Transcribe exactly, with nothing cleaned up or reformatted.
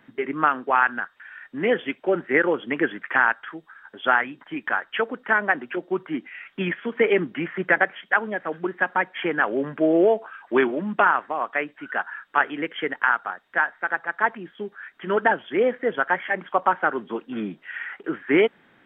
mberi mangwana nezvikonzero zvinenge zvitatu zvaitika. Chokutanga ndechokuti isu se-M D C tanga tichida kunyatsa kuburisa pachena umbowo hweumbavha hwakaitika paelection apa. Ta, saka takati isu tinoda zvese zvakashandiswa pasarudzo iyi. Ze